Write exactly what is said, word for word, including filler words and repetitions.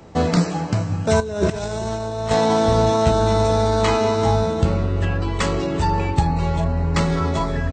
talaga.